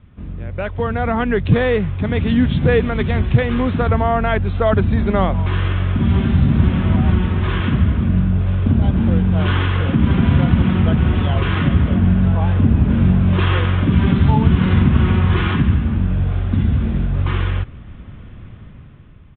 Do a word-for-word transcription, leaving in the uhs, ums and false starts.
Yeah, back for another one hundred K. Can make a huge statement against Kane Mousah tomorrow night to start the season off. Time for a time. Back to the out.